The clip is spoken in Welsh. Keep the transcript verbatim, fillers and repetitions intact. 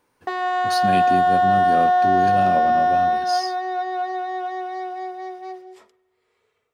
Os wneud i ddefnyddio dwy law yn ofalus.